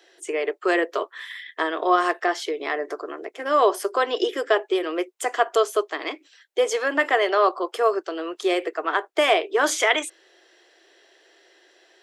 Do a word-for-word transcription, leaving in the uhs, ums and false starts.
がいるプエルト、あの、オアハカ州にあるとこなんだけど、そこに行くかっていうのをめっちゃ葛藤しとったよね。で、自分の中でのこう恐怖との向き合いとかもあって、よし、アリス